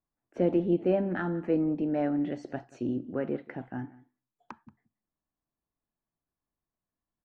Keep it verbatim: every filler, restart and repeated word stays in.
Dydy hi ddim am fynd i mewn i'r ysbyty wedi'r cyfan.